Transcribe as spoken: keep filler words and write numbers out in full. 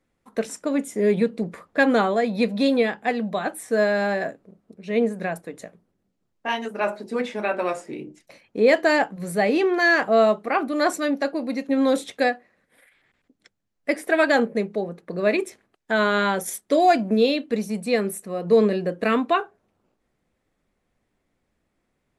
авторского ютуб-канала Евгения Альбац. Жень, здравствуйте. Таня, здравствуйте. Очень рада вас видеть. И это взаимно. Правда, у нас с вами такой будет немножечко экстравагантный повод поговорить. сто дней президентства Дональда Трампа.